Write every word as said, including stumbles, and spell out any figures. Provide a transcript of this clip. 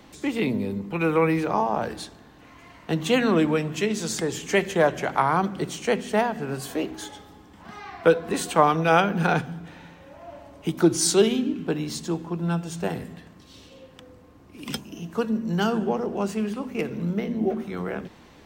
spitting and put it on his eyes. And generally when Jesus says, stretch out your arm, it's stretched out and it's fixed. But this time, no, no. He could see, but he still couldn't understand. He, he couldn't know what it was he was looking at. Men walking around.